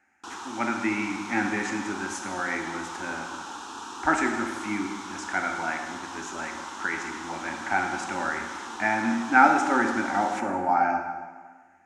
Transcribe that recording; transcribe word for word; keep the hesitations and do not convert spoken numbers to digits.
One of the ambitions of this story was to partially refute this kind of like, look at this like crazy woman kind of a story. And now the story's been out for a while,